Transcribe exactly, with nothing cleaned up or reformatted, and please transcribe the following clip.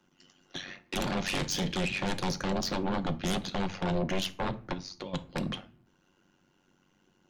Die A vierzig durchquert das ganze Ruhrgebiet von Duisburg bis Dortmund.